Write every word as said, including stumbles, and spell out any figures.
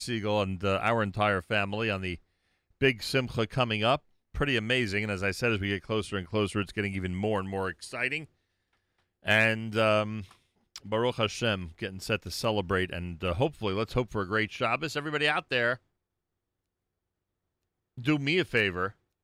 Siegel and uh, our entire family on the big Simcha coming up. Pretty amazing. And as I said, as we get closer and closer, it's getting even more and more exciting. And um, Baruch Hashem, getting set to celebrate. And uh, hopefully, let's hope for a great Shabbos. Everybody out there, do me a favor.